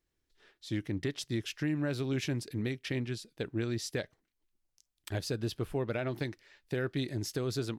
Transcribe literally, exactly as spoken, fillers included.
So you can ditch the extreme resolutions and make changes that really stick. I've said this before, but I don't think therapy and stoicism